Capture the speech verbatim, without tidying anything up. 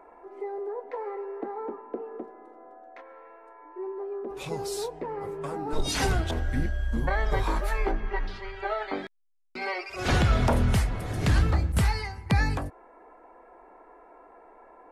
Pulse of unknown beat.